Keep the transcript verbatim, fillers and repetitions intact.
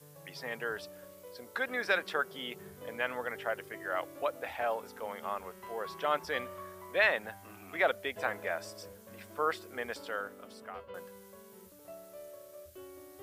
Bernie Sanders, some good news out of Turkey, and then we're going to try to figure out what the hell is going on with Boris Johnson. Then mm-hmm. we got a big-time guest, the First Minister of Scotland.